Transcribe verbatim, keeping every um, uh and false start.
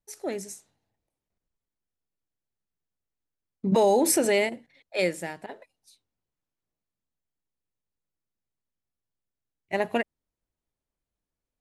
as coisas. Bolsas, é. Exatamente. Ela, cole-